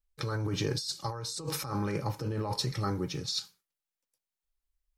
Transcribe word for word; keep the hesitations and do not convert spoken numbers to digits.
languages are a subfamily of the Nilotic languages.